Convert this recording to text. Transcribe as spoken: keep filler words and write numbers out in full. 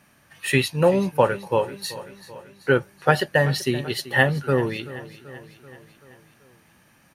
She is known for the quote, "The presidency is temporary".